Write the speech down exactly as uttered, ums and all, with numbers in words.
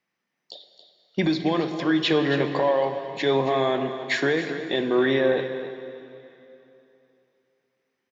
He was one of three children of Carl Johan Trygg and Maria Elisabeth.